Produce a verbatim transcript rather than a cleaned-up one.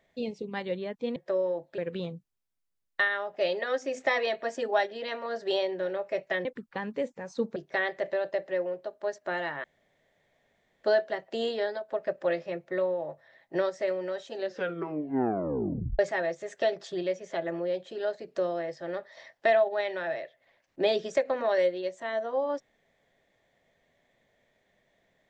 y en su mayoría tiene todo súper bien. Ah, ok, no, sí está bien, pues igual iremos viendo, ¿no? Qué tan El picante está súper. picante, pero te pregunto pues para tipo de platillos, ¿no? Porque, por ejemplo, no sé, unos chiles, pues a veces que el chile sí sale muy enchiloso y todo eso, ¿no? Pero bueno, a ver, me dijiste como de diez a dos.